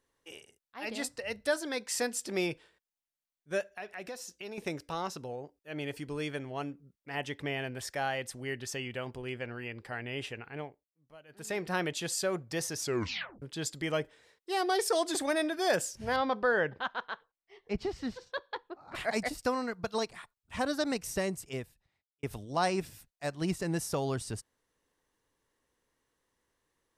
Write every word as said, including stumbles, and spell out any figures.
I, I just, it doesn't make sense to me. The, I, I guess anything's possible. I mean, if you believe in one magic man in the sky, it's weird to say you don't believe in reincarnation. I don't, but at the same time, it's just so disassociative just to be like, yeah, my soul just went into this. Now I'm a bird. It just is, I just don't understand. But like, how does that make sense if, if life, at least in the solar system,